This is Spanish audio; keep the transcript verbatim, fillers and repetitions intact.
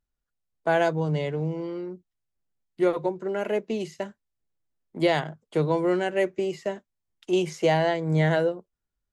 para poner un... Yo compré una repisa, ya, yo compré una repisa y se ha dañado